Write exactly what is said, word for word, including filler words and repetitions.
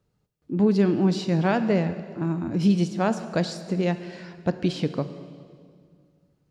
Будем очень рады видеть вас в качестве подписчиков.